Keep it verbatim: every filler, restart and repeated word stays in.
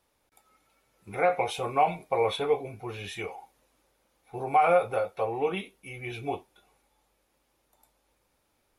Rep el seu nom per la seva composició, formada de tel·luri i bismut.